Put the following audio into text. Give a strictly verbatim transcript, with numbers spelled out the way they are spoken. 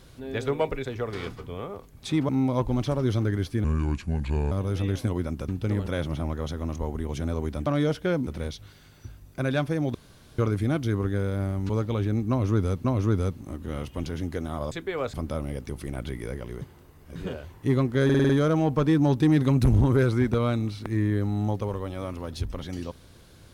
Des d'un bon primer Jordi, tu, no? Sí, al començar a Ràdio Santa Cristina. Jo vaig començar a Ràdio Santa Cristina el vuitanta. En teníem tres, me sembla que va ser quan es va obrir el gener del vuitanta. No, jo és que de tres. En allà em feia molt de Jordi Finazzi, perquè em que la gent... No, és veritat, no, és veritat, que es pensessin que anava de... Sí, vas... Fantasma, aquest tio Finazzi aquí de què li ve. Yeah. I com que jo era molt petit, molt tímid, com tu m'ho havies dit abans, i amb molta vergonya, doncs vaig prescindir del...